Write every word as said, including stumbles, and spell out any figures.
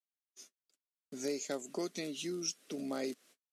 They have gotten used to my